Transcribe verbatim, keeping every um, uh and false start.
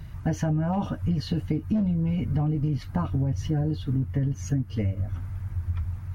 À sa mort, il se fait inhumer dans l'église paroissiale sous l'autel Saint-Clair.